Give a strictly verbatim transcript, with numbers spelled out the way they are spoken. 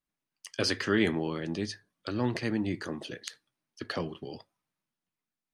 As the Korean War ended, along came a new conflict: the Cold War.